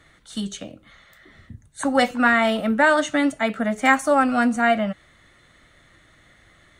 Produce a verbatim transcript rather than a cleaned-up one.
keychain. So with my embellishments, I put a tassel on one side and